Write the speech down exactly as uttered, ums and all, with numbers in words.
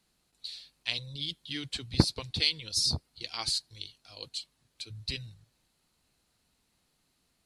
"I need you to be spontaneous," he asked me out to din.